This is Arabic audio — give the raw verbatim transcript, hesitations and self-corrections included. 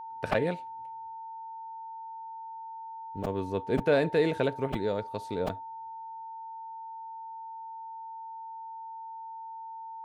تخيل. ما بالظبط، انت انت ايه اللي خلاك تروح للاي اي، تخصص الاي اي؟